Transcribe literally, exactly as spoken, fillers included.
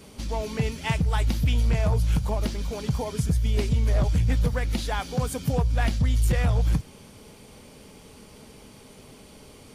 Men act like females, caught up in corny choruses via email. Hit the record shop, go and support black retail.